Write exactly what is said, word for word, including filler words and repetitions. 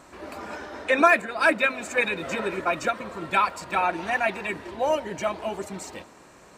In my drill, I demonstrated agility by jumping from dot to dot, and then I did a longer jump over some sticks.